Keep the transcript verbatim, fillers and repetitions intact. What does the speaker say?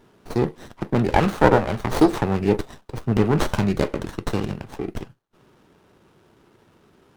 So hat man die Anforderungen einfach so formuliert, dass nur der Wunschkandidat die Kriterien erfüllte.